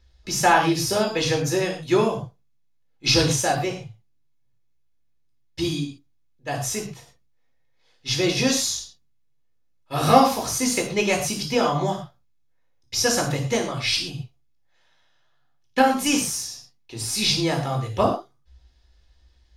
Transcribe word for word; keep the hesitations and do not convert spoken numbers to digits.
puis ça arrive ça, ben, je vais me dire, yo, je le savais. Puis, that's it. Je vais juste renforcer cette négativité en moi. Puis ça, ça me fait tellement chier. Tandis que si je n'y attendais pas,